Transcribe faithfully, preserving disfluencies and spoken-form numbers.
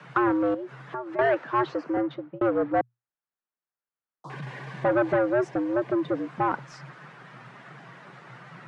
Ah me, how very cautious men should be with their, or with their wisdom look into the thoughts.